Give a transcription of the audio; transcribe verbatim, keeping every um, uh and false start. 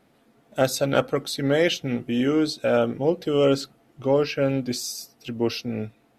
As an approximation, we use a multiverse Gaussian distribution.